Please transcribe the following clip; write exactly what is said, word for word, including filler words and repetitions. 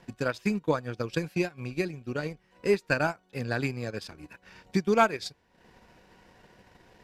y tras cinco años de ausencia, Miguel Indurain estará en la línea de salida. Titulares.